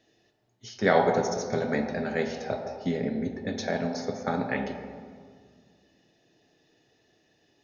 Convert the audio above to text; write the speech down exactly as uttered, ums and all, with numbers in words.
Ich glaube, dass das Parlament ein Recht hat, hier im Mitentscheidungsverfahren eingebunden zu werden.